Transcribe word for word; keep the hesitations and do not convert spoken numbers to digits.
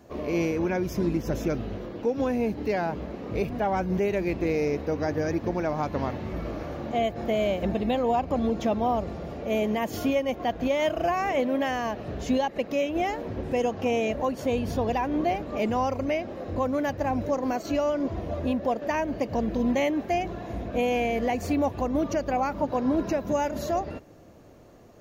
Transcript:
eh, una visibilización. ¿Cómo es esta, esta bandera que te toca llevar y cómo la vas a tomar? Este, en primer lugar, con mucho amor. Eh, nací en esta tierra, en una ciudad pequeña, pero que hoy se hizo grande, enorme, con una transformación importante, contundente. Eh, la hicimos con mucho trabajo, con mucho esfuerzo.